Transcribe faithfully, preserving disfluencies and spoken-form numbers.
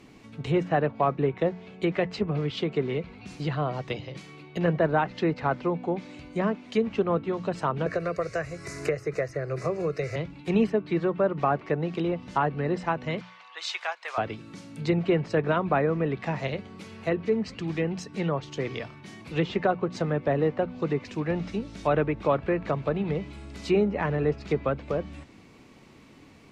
ढेर सारे ख्वाब लेकर एक अच्छे भविष्य के लिए यहाँ आते हैं। इन अंतर्राष्ट्रीय छात्रों को यहाँ किन चुनौतियों का सामना करना पड़ता है, कैसे कैसे अनुभव होते हैं, इन्हीं सब चीजों पर बात करने के लिए आज मेरे साथ हैं ऋषिका तिवारी, जिनके इंस्टाग्राम बायो में लिखा है helping students in Australia. Rishika कुछ समय पहले तक खुद एक स्टूडेंट थी और अब एक कॉर्पोरेट कंपनी में चेंज एनालिस्ट के पद पर